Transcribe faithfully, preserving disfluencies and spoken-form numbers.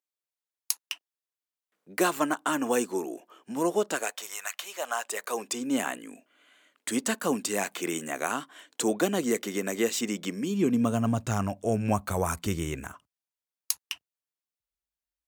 Gavana Anne Waiguru, mũrogotaga kĩgĩna kĩigana atĩa kaunti-inĩ yanyu? Twĩta kaunti ya Kirinyaga, tũnganagia kĩgĩna gĩa ciringi mirioni magana matano o mwaka wa kĩgĩna.